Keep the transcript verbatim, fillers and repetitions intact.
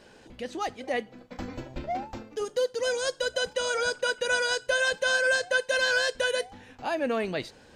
Guess what? You're dead. I'm annoying myself.